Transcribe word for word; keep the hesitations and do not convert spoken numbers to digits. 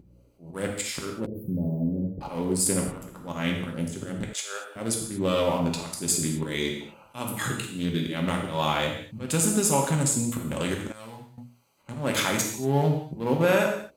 ripped shirtless men posed in a perfect line for an Instagram picture. That was pretty low on the toxicity rate of our community, I'm not gonna lie. But doesn't this all kind of seem familiar though? Kind of like high school, a little bit?